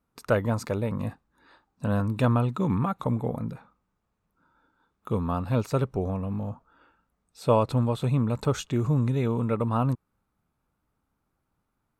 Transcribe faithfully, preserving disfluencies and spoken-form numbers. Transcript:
där ganska länge när en gammal gumma kom gående. Gumman hälsade på honom och sa att hon var så himla törstig och hungrig och undrade om han inte...